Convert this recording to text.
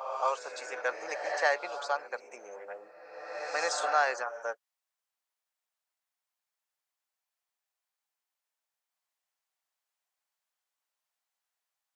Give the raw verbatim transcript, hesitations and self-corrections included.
और सब चीज़ें करती है, लेकिन चाय भी नुकसान करती है भाई, मैंने सुना है जहाँ तक।